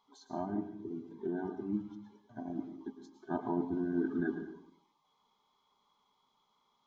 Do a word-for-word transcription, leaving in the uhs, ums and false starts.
Sign encouraged an extraordinary level.